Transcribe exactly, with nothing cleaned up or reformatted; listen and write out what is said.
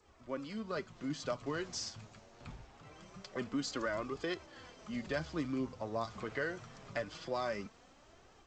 when you like boost upwards and boost around with it, you definitely move a lot quicker, and flying